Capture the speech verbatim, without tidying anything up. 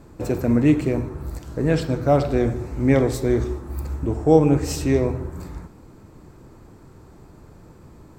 В этом лике, конечно, каждый в меру своих духовных сил